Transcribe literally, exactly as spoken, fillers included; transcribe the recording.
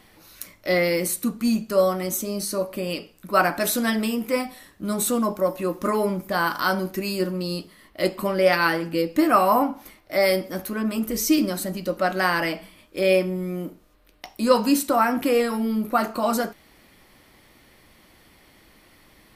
eh, stupito, nel senso che, guarda, personalmente non sono proprio pronta a nutrirmi eh, con le alghe, però eh, naturalmente sì, ne ho sentito parlare. Ehm, io ho visto anche un qualcosa